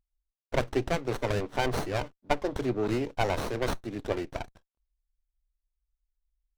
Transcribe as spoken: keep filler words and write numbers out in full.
practicat des de la infància, va contribuir a la seva espiritualitat.